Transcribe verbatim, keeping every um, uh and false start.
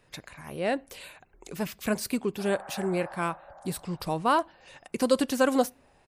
kraje. We francuskiej kulturze szermierka jest kluczowa i to dotyczy zarówno